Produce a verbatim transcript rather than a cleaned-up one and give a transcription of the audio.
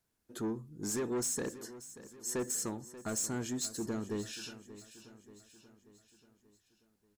zéro sept sept cents à Saint-Just d'Ardèche.